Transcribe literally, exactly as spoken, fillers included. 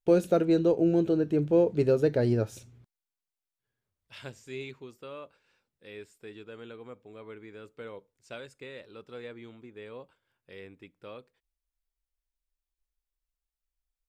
puedo estar viendo un montón de tiempo videos de caídas. Así, justo, este, yo también luego me pongo a ver videos, pero ¿sabes qué? El otro día vi un video en TikTok